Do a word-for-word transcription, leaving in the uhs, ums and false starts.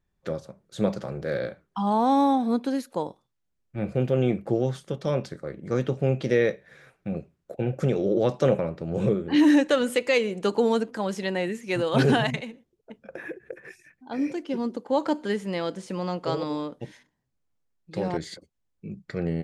てはさしまってたんで、ああ、本当ですか。もう本当にゴーストタウンというか、意外と本気で、もうこの国終わったのかなと思う。多分世界どこもかもしれないですけど、はい。あの時本当怖かったですね。私もなんかあの、いや、どうでした本当に。